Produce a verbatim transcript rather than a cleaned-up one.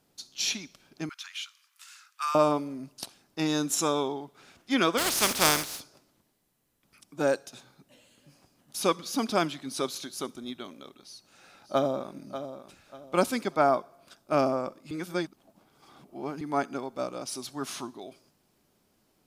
cheap imitation. Um, and so, you know, there are sometimes that, sub, sometimes you can substitute something you don't notice. Um, uh, uh, but I think about, uh, you know, what you might know about us is we're frugal.